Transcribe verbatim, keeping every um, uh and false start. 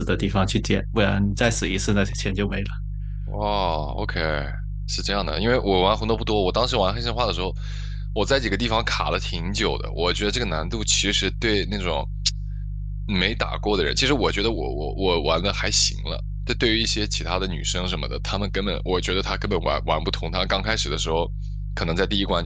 的地方去借，不然你再死一次，那钱就没了。哦，OK，是这样的，因为我玩魂斗不多，我当时玩黑神话的时候，我在几个地方卡了挺久的。我觉得这个难度其实对那种没打过的人，其实我觉得我我我玩的还行了。这对于一些其他的女生什么的，她们根本，我觉得她根本玩玩不通。她刚开始的时候，可能在第一关